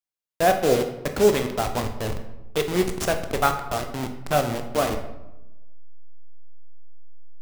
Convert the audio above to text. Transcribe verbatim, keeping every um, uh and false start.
Therefore, according to that one thing, it moves receptive appetite in a determinate way.